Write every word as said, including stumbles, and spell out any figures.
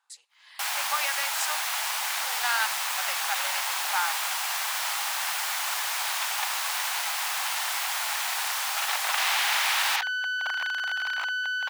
E poi adesso una... vabbè, parleremo di pace.